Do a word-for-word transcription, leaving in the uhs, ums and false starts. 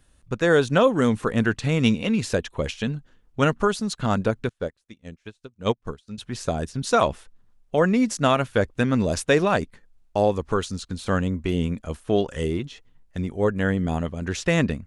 But there is no room for entertaining any such question when a person's conduct affects the interest of no persons besides himself, or needs not affect them unless they like, all the persons concerning being of full age and the ordinary amount of understanding.